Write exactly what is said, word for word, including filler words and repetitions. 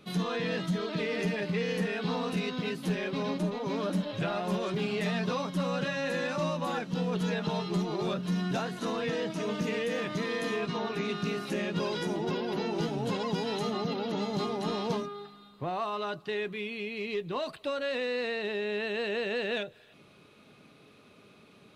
Svoje ću grijehe moliti se Bogu, žao mi je doktore, ovaj put ne mogu. Za svoje ću grijehe moliti se Bogu. Hvala tebi doktore.